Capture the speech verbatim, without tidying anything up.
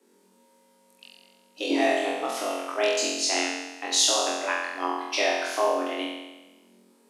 He heard a muffled grating sound and saw the black mark jerk forward in it.